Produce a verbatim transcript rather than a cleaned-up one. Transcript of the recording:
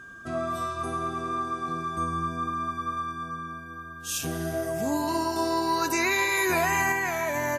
是无